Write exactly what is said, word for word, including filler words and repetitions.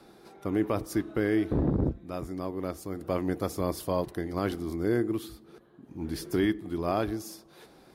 Também participei das inaugurações de pavimentação asfáltica em Laje dos Negros, no distrito de Lajes.